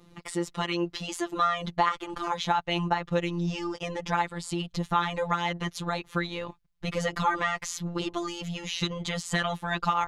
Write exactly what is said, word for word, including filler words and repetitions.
Max is putting peace of mind back in car shopping by putting you in the driver's seat to find a ride that's right for you. Because at CarMax, we believe you shouldn't just settle for a car.